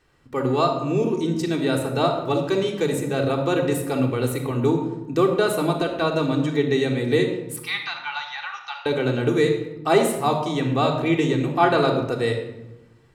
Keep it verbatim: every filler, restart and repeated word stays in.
ಪಡುವ ಮೂರು ಇಂಚಿನ ವ್ಯಾಸದ ವಲ್ಕನೀಕರಿಸಿದ ರಬ್ಬರ್ ಡಿಸ್ಕ್ ಅನ್ನು ಬಳಸಿಕೊಂಡು ದೊಡ್ಡ ಸಮತಟ್ಟಾದ ಮಂಜುಗೆಡ್ಡೆಯ ಮೇಲೆ ಸ್ಕೇಟರ್ಗಳ ಎರಡು ತಂಡಗಳ ನಡುವೆ ಐಸ್ ಹಾಕಿ ಎಂಬ ಕ್ರೀಡೆಯನ್ನು ಆಡಲಾಗುತ್ತದೆ.